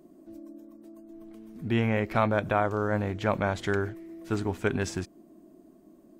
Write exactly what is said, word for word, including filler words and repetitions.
Being a combat diver and a jump master, physical fitness is